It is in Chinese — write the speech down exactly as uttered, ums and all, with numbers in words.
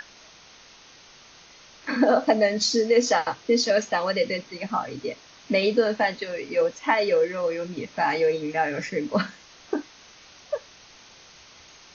很能吃，那想那时候想我得对自己好一点，每一顿饭就有菜有肉有米饭有饮料有水果。